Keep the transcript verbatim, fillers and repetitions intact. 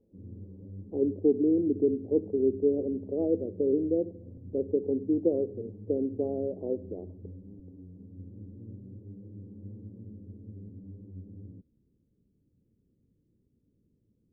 ein Problem mit dem proprietären Treiber verhindert, dass der Computer aus dem Standby aufwacht.